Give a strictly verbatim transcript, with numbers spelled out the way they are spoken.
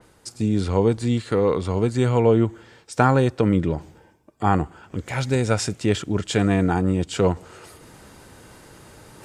z, hovedzích, z hovedzieho loju, stále je to mydlo. Áno, každé je zase tiež určené na niečo